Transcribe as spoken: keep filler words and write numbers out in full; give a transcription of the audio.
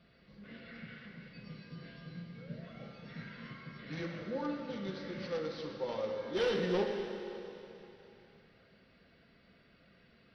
The important thing is to try to survive. Yeah, he